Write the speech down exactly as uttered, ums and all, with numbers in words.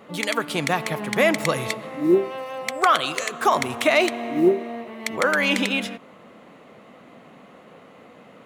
You never came back after band played. Ronnie, uh, call me, okay? Worried.